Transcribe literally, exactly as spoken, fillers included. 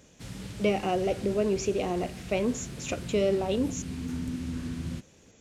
there are like the one you say there are like fence structure lines